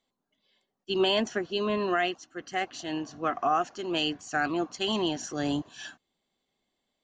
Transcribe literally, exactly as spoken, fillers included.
Demands for human rights protections were often made simultaneously